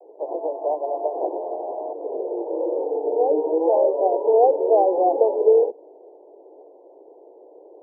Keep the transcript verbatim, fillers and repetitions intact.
Right driver, right driver.